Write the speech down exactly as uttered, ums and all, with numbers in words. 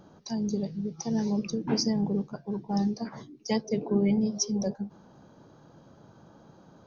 gutangiza ibitaramo byo kuzenguruka u Rwanda byateguwe n'itsinda Gakondo